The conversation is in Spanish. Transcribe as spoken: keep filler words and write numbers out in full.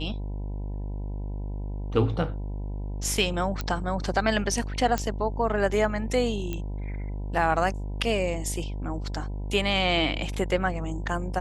¿Te gusta? Sí, me gusta, me gusta. También lo empecé a escuchar hace poco relativamente y la verdad que sí, me gusta. Tiene este tema que me encanta.